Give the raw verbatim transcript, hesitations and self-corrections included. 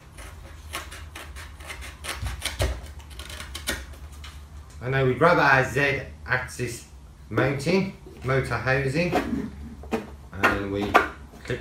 And now we grab our Z axis mounting, motor housing, and we